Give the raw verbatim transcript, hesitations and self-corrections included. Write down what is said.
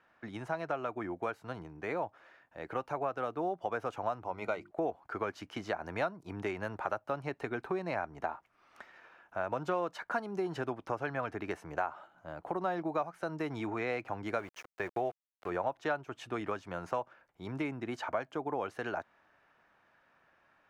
인상해달라고 요구할 수는 있는데요. 그렇다고 하더라도 법에서 정한 범위가 있고 그걸 지키지 않으면 임대인은 받았던 혜택을 토해내야 합니다. 먼저 착한 임대인 제도부터 설명을 드리겠습니다. 코로나십구가 확산된 이후에 경기가 위축되고 또 영업 제한 조치도 이뤄지면서 임대인들이 자발적으로 월세를 낮